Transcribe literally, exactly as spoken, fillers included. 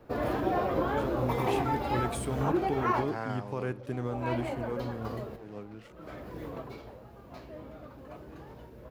Şimdi koleksiyonluk doğdu. Ha, İyi para ettiğini ben de düşünüyorum ya. Olabilir.